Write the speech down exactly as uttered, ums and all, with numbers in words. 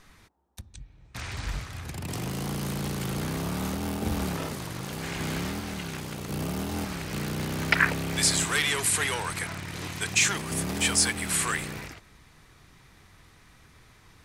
This is Radio Free Oregon. The truth shall set you free.